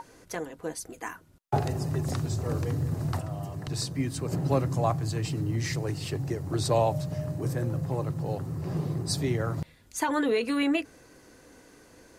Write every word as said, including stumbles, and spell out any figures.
입장을 보였습니다. It's, it's disturbing. Um, disputes with political opposition usually should get resolved within the political sphere. 상원 외교위 및